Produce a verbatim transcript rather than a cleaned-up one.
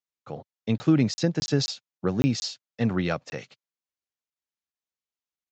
including synthesis, release, and reuptake.